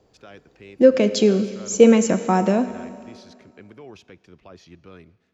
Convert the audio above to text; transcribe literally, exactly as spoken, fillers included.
Stay at the Panthers. Look at you, same as your father. You know, this is, and with all respect to the places you've been,